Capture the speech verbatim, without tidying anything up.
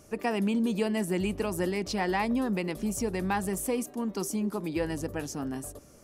cerca de mil millones de litros de leche al año en beneficio de más de seis punto cinco millones de personas.